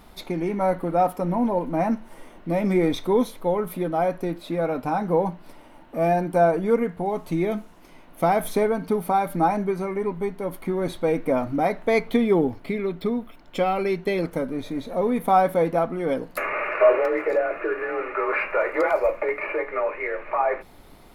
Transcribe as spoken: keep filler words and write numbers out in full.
Kelima, good afternoon, old man. Name here is Gust, Golf United Sierra Tango. And uh, you report here five seven two five nine with a little bit of Q S Baker. Mike, back to you. Kilo two, Charlie Delta. This is O E five A W L. Well, very good afternoon, Gust. Uh, you have a big signal here. Five.